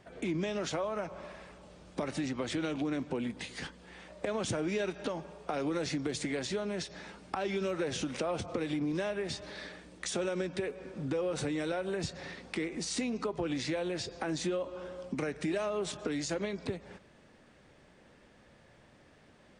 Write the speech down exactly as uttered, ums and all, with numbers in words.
Y menos ahora participación alguna en política. Hemos abierto algunas investigaciones, hay unos resultados preliminares. Solamente debo señalarles que cinco policiales han sido retirados precisamente